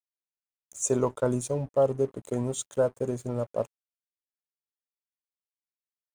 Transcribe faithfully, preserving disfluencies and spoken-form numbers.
Se localiza un par de pequeños cráteres en la parte